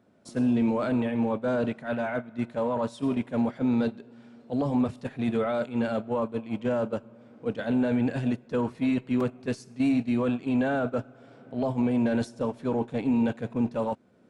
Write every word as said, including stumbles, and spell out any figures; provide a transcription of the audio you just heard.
سلم وأنعم وبارك على عبدك ورسولك محمد. اللهم افتح لدعائنا أبواب الإجابة واجعلنا من أهل التوفيق والتسديد والإنابة. اللهم إنا نستغفرك إنك كنت غفورا